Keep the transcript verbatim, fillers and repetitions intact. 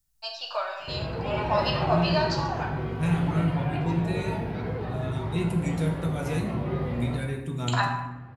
কি করো এমনি কোনো হবি হবি আছে তোমার? হ্যাঁ, আমার হবি বলতে আহ, এই তো গিটারটা বাজাই, গিটারে একটু গান।